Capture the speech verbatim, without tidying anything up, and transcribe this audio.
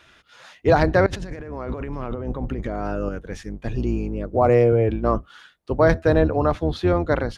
Y la gente a veces se cree que un algoritmo es algo bien complicado, de trescientas líneas, whatever, no. Tú puedes tener una función que resuelve